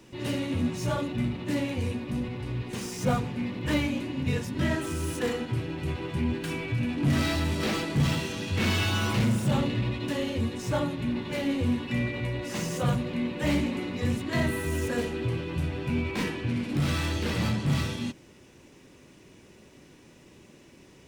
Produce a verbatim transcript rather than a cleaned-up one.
Something, something is missing. Something, something, something is missing.